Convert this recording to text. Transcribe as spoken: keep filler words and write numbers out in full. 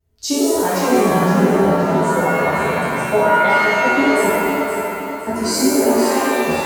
At de